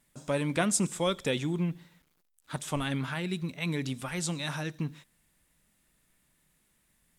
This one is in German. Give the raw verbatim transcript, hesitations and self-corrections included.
bei dem ganzen Volk der Juden hat von einem heiligen Engel die Weisung erhalten,